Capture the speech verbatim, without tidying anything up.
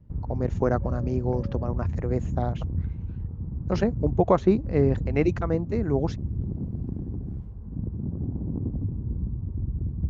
comer fuera con amigos, tomar unas cervezas, no sé, un poco así, eh, genéricamente, luego sí.